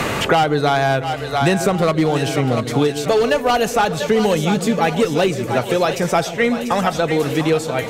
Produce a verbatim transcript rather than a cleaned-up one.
subscribers I have. Then sometimes I'll be on the stream on Twitch. But whenever I decide to stream on YouTube, I get lazy because I feel like since I stream, I don't have to upload a video, so I